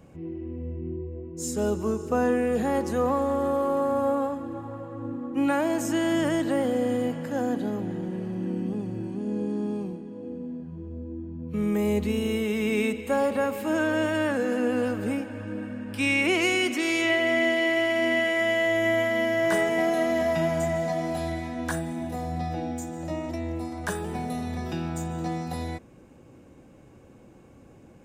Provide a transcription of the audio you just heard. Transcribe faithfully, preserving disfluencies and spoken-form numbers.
सब पर है जो नज़रे करम, मेरी तरफ भी कीजिए।